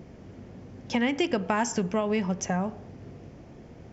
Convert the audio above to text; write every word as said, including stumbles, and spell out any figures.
can I take a bus to Broadway Hotel?